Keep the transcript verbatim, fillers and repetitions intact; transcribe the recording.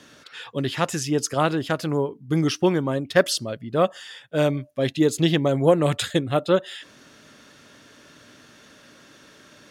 Und ich hatte sie jetzt gerade, ich hatte nur, bin gesprungen in meinen Tabs mal wieder, ähm, weil ich die jetzt nicht in meinem OneNote drin hatte.